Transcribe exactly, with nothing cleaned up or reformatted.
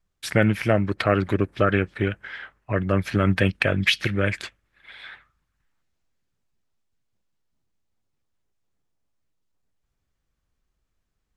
Sizlerini falan bu tarz gruplar yapıyor. Oradan falan denk gelmiştir belki.